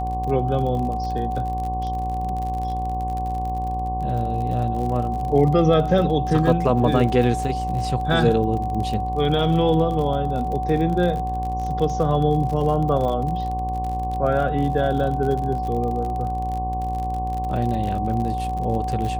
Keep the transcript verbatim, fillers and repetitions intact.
problem olmaz şeyde. Ee, yani umarım Orada zaten otelin sakatlanmadan e, gelirsek çok heh, güzel olur bizim için. Önemli olan o aynen. Otelin de spası, hamamı falan da varmış. Bayağı iyi değerlendirebiliriz oraları da. Aynen ya, benim de o otel hoşuma